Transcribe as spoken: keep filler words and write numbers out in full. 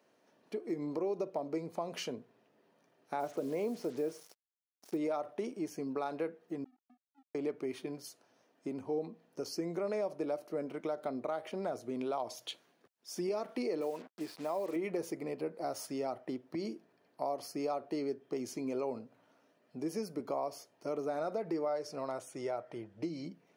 to improve the pumping function. As the name suggests, C R T is implanted in failure patients in whom the synchrony of the left ventricular contraction has been lost. C R T alone is now redesignated as C R T P or C R T with pacing alone. This is because there is another device known as C R T D